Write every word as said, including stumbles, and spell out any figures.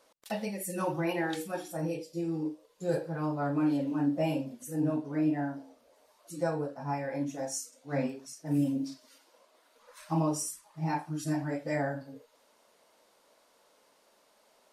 I think it's a no-brainer. As much as I hate to do, do it, put all of our money in one bank, it's a no-brainer to go with the higher interest rate. I mean, almost a half percent right there.